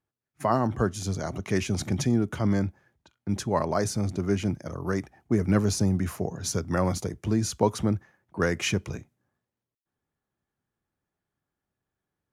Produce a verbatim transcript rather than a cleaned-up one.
Firearm purchases applications continue to come in into our license division at a rate we have never seen before, said Maryland State Police spokesman Greg Shipley.